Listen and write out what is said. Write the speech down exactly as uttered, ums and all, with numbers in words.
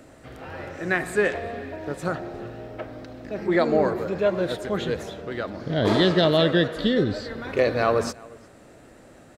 And that's it. That's how. We got more. The deadlift portion. We got more. Yeah, you guys got a lot of great cues. Okay, now let's.